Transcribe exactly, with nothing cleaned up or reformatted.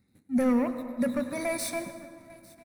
Though the population